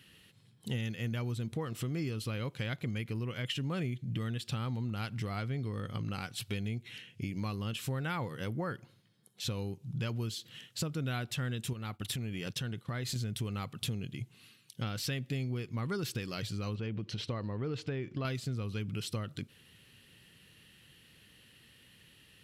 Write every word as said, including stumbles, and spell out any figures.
And and that was important for me. I was like, OK, I can make a little extra money during this time. I'm not driving or I'm not spending eating my lunch for an hour at work. So that was something that I turned into an opportunity. I turned a crisis into an opportunity. Uh, same thing with my real estate license. I was able to start my real estate license. I was able to start the